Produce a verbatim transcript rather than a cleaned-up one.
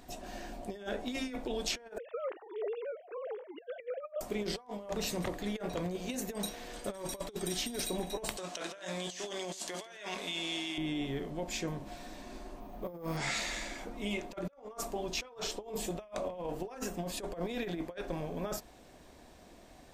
И получается, приезжал, мы обычно по клиентам не ездим по той причине, что мы просто тогда ничего не успеваем. И, в общем, и тогда у нас получалось, что он сюда влазит, мы все померили, и поэтому у нас